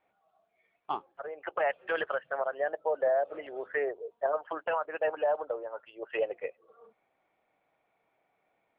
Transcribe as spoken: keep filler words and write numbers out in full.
അത് എനിക്കിപ്പോ ഏറ്റവും വലിയ പ്രശ്നം പറഞ്ഞാൽ ഞാനിപ്പോ ലാബിൽ യൂസ് ചെയ്ത് ഞങ്ങൾ ഫുൾ ടൈം അധിക ടൈം ലാബ് ഉണ്ടാവും ഞങ്ങൾക്ക് യൂസ് ചെയ്യാനൊക്കെ.